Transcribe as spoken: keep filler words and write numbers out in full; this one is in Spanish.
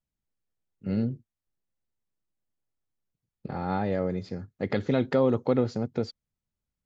Mm. Ah, ya, buenísimo. Es que al fin y al cabo los cuatro semestres